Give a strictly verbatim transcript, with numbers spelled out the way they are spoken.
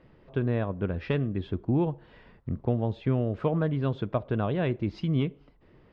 partenaire de la chaîne des secours. Une convention formalisant ce partenariat a été signée